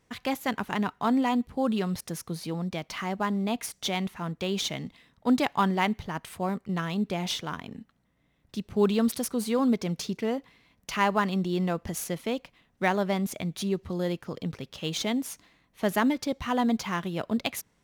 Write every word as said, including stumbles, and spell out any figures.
gestern auf einer Online-Podiumsdiskussion der Taiwan Next Gen Foundation und der Online-Plattform Nine Dash Line. Die Podiumsdiskussion mit dem Titel Taiwan in the Indo-Pacific – Relevance and Geopolitical Implications versammelte Parlamentarier und Experten